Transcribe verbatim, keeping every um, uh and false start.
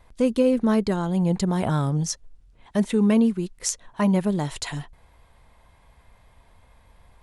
They gave my darling into my arms, and through many weeks I never left her.